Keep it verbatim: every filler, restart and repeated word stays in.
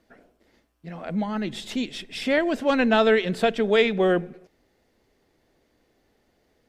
You know, admonish, teach, share with one another in such a way where